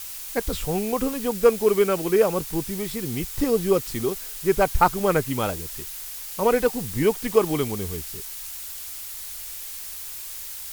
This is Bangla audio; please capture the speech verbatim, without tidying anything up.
একটা সংগঠনে যোগদান করবে না বলে আমার প্রতিবেশীর মিথ্যে অজুহাত ছিল যে তার ঠাকুমা নাকি মারা গেছে। আমার এটা খুব বিরক্তিকর বলে মনে হয়েছে।